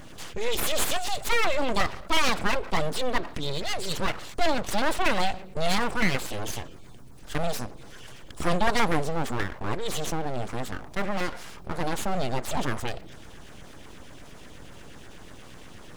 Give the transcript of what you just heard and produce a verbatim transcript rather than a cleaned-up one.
与其实际作用的贷款本金的比例计算，并折算为年化形式。什么意思？很多贷款机构说啊，我利息收的你很少，但是呢，我可能收你个减少费。